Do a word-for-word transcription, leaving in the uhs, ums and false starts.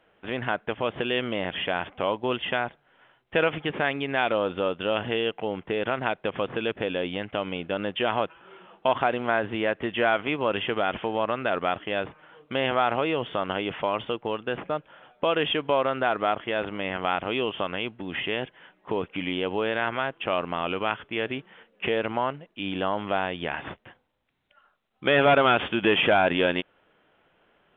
از این حد فاصله مهرشهر تا گلشهر، ترافیک سنگین در آزادراه قم تهران حد فاصله پلاین تا میدان جهاد. آخرین وضعیت جوی بارش برف و باران در برخی از محورهای استانهای فارس و کردستان، بارش باران در برخی از محورهای استانهای بوشهر، کوهگیلویه، بوئرحمد، چهارمحال و بختیاری، کرمان، ایلام و یزد. محور مسدود شهریانی